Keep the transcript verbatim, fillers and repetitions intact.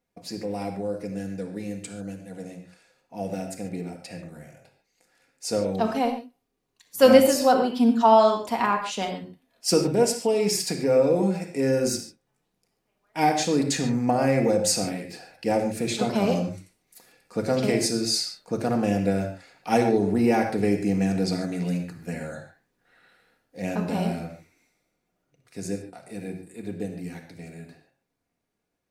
obviously the lab work and then the reinterment and everything, all that's going to be about ten grand. So okay. So this is what we can call to action. So the best place to go is actually to my website, gavin fish dot com. Okay. Click on okay. cases, click on Amanda. I will reactivate the Amanda's Army link there. And okay. uh, because it, it, had, it had been deactivated.